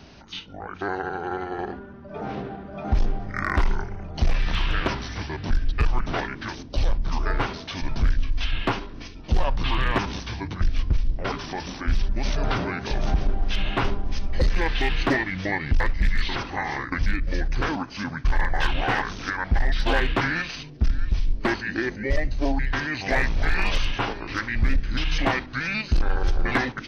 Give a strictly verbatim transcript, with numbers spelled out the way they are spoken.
Right. Uh, Everybody just clap your hands to the beat. Clap your hands to the beat. Alright, Fuzzface, what's your rate of? I got much money, money, I give you some time to get more carrots every time I rhyme. Can a mouse like this? Does he have long furry ears like this? Can he make hits like this?